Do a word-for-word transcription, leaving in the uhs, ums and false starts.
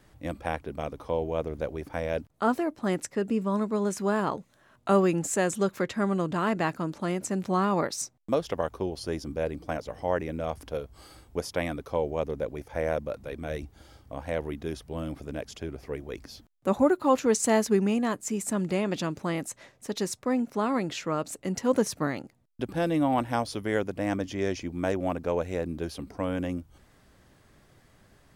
impacted by the cold weather that we've had. Other plants could be vulnerable as well. Owings says look for terminal dieback on plants and flowers. Most of our cool season bedding plants are hardy enough to withstand the cold weather that we've had, but they may uh, have reduced bloom for the next two to three weeks. The horticulturist says we may not see some damage on plants, such as spring flowering shrubs, until the spring. Depending on how severe the damage is, you may want to go ahead and do some pruning.